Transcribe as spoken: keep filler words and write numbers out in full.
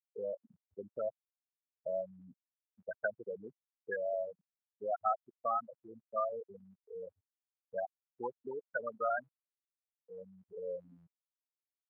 der Winter, ähm, da kannte der nicht, der sehr hart gefahren auf jeden Fall und äh, ja, kurzlos kann man sagen. Und ähm,